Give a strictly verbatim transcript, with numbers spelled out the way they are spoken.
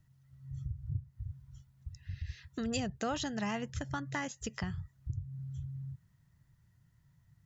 Мне тоже нравится фантастика.